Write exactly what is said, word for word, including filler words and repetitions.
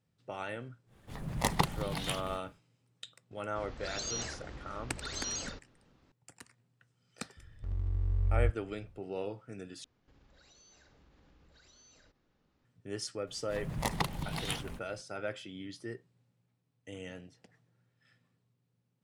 biome from uh, one hour backlinks dot com. I have the link below in the description. This website I think is the best. I've actually used it, and